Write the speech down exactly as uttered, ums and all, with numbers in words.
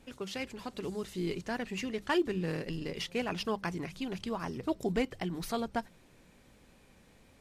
كل شيء باش نحط الامور في اطار باش نمشيو لقلب الاشكال على شنو قاعدين نحكيو نحكيو على العقوبات المسلطه